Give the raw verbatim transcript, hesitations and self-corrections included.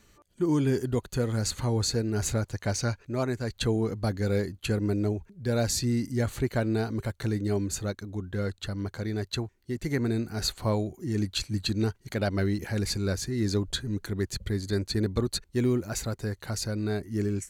ልዑል ዶክተር አስፋወሰን አስራተ ካሳ ነዋሪነታቸው በአገረ ጀርመን ነው። ደራሲ፣ የአፍሪካና መካከለኛው ምስራቅ ጉዳዮች አማካሪ ናቸው። የእቴጌመነን አስፋው የልጅ ልጅና የቀዳማዊ ኃይለ ሥላሴ የዘውድ ምክር ቤት ፕሬዝዳንት የነበሩት የልዑል አስራተ ካሳና የልዕልት